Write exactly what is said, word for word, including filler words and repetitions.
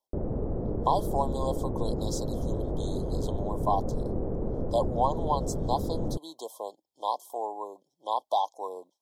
My formula for greatness in a human being is amor fati, that one wants nothing to be different, not forward, not backward,